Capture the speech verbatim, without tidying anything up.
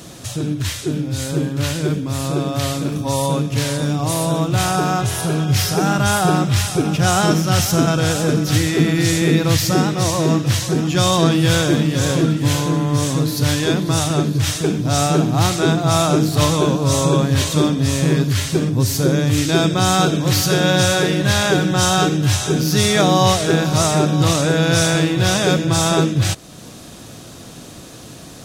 من خاک عالم سرم که از اثر تیر و سنان جای بوسه من در همه اعضای تو نیست. حسین من حسین من ضیاء هر نوعین من